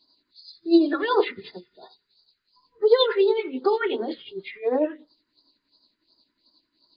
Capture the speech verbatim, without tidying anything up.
你能有什么胜算？不就是因为你勾引了许直，